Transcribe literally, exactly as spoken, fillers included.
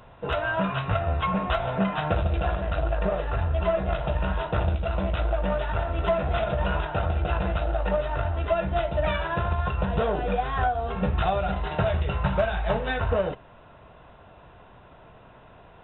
Ahora, espera, es un intro.